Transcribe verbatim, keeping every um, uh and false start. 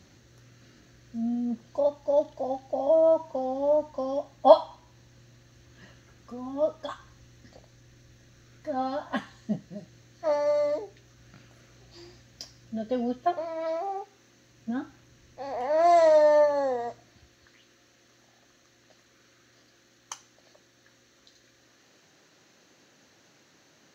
うんここここここおこかか¿No te gusta? ¿No?